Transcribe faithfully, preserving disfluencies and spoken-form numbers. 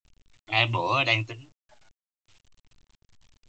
Hai bữa đang tính